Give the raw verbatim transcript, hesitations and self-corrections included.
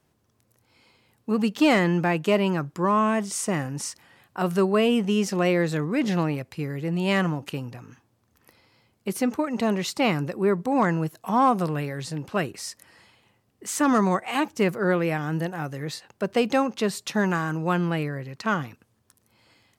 We'll begin by getting a broad sense of the way these layers originally appeared in the animal kingdom. It's important to understand that we're born with all the layers in place. Some are more active early on than others, but they don't just turn on one layer at a time.